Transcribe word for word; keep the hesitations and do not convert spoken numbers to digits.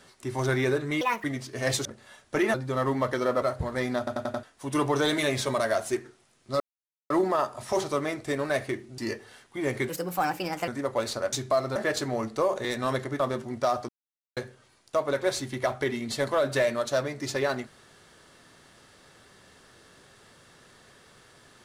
tifoseria del Milan, quindi adesso prima di Donnarumma che dovrebbe avere con Reina, futuro portiere del Milan, insomma ragazzi, Donnarumma forse attualmente non è che sì, quindi anche questo Buffon alla fine l'alternativa quale sarebbe? Si parla, mi piace molto e non ho mai capito, non abbiamo puntato dopo la classifica a Perin, c'è ancora il Genoa, cioè a ventisei anni.